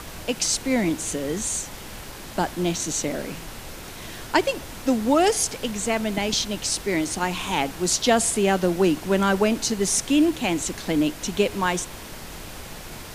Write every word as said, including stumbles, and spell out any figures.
experiences, but necessary. I think the worst examination experience I had was just the other week when I went to the skin cancer clinic to get my